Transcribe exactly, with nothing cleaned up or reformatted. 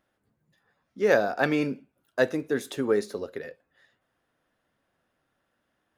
Yeah, I mean, I think there's two ways to look at it.